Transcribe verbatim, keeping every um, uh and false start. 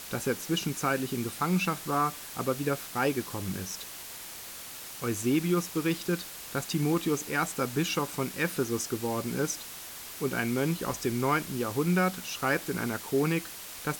dass er zwischenzeitlich in Gefangenschaft war, aber wieder freigekommen ist. Eusebius berichtet, dass Timotheus erster Bischof von Ephesus geworden ist, und ein Mönch aus dem neunten Jahrhundert schreibt in einer Chronik, dass